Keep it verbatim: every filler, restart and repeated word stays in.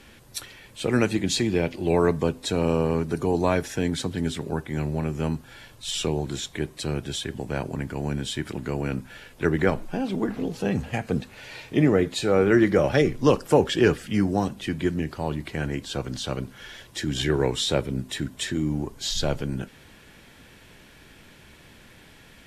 So I don't know if you can see that, Laura, but uh, the Go Live thing, something isn't working on one of them. So we'll just get uh, disable that one and go in and see if it'll go in. There we go. That's a weird little thing happened. At any rate, uh, there you go. Hey, look, folks, if you want to give me a call, you can, eight seven seven, two zero seven, two two seven